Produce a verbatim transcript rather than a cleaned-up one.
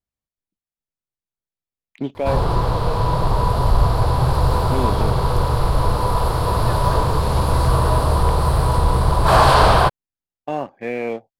にかい。うんうん。あ、へえ。